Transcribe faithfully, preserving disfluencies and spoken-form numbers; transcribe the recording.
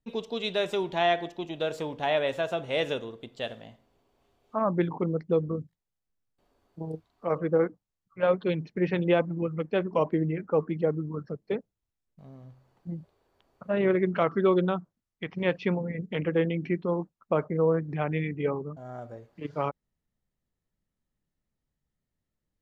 कुछ कुछ इधर से उठाया कुछ कुछ उधर से उठाया वैसा सब है जरूर पिक्चर में। हाँ बिल्कुल, मतलब वो काफी तरह, या तो इंस्पिरेशन लिया भी बोल सकते हैं, या कॉपी भी लिया, कॉपी किया भी बोल सकते हैं। हम्म। हम्म, पता नहीं है, लेकिन काफी लोग ना, इतनी अच्छी मूवी एंटरटेनिंग थी तो बाकी लोगों ने ध्यान ही नहीं दिया होगा। हाँ भाई। ये कहा।